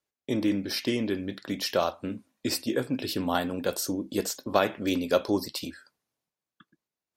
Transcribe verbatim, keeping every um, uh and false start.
In den bestehenden Mitgliedstaaten ist die öffentliche Meinung dazu jetzt weit weniger positiv.